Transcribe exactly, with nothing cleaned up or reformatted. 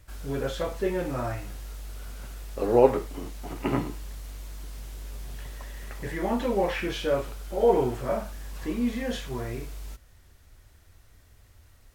with something in mind. Rod. If you want to wash yourself all over, the easiest way